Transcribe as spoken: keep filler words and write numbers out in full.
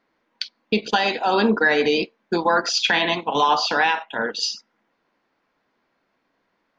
He played Owen Grady, who works training velociraptors.